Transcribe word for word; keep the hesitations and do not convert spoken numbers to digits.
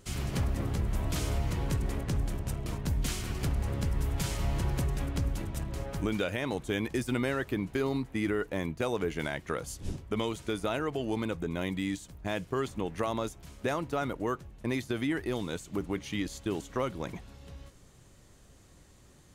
Linda Hamilton is an American film, theater, and television actress. The most desirable woman of the nineties, had personal dramas, downtime at work, and a severe illness with which she is still struggling.